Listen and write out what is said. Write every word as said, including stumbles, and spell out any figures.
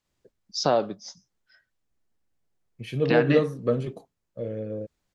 Sabitsin. Şimdi bu Yani biraz bence